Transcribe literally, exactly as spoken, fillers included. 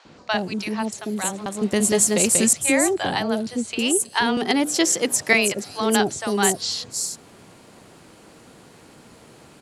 but we do have some razzle business spaces here that I love to see. Um, and it's just, it's great. It's blown up so much.